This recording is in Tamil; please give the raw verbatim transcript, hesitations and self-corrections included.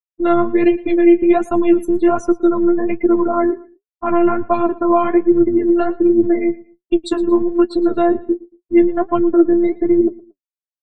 நான் வெறுக்கி வெறுக்கியா சமையல் செஞ்சு அசத்தணும்னு நினைக்கிற ஒரு ஆள். ஆனா நான் பார்த்த வாடகை வீடு எல்லாத்துலயுமே கிச்சன் ரொம்ப சின்னதா இருக்கு. என்ன பண்றதுன்னே தெரியல.